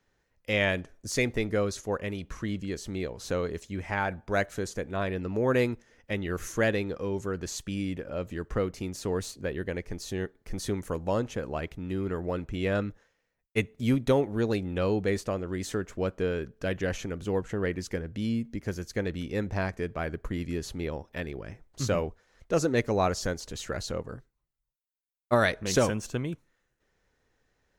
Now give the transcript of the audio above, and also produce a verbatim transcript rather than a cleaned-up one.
And the same thing goes for any previous meal. So if you had breakfast at nine in the morning and you're fretting over the speed of your protein source that you're going to consume consume for lunch at like noon or one p.m., it you don't really know based on the research what the digestion absorption rate is going to be, because it's going to be impacted by the previous meal anyway. Mm-hmm. So it doesn't make a lot of sense to stress over. All right. Makes so, sense to me.